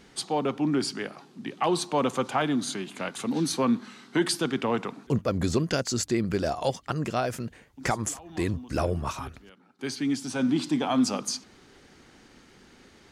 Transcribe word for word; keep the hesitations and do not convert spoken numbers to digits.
Ausbau der Bundeswehr, die Ausbau der Verteidigungsfähigkeit von uns von höchster Bedeutung. Und beim Gesundheitssystem will er auch angreifen, Kampf den Blaumachern. Deswegen ist es ein wichtiger Ansatz.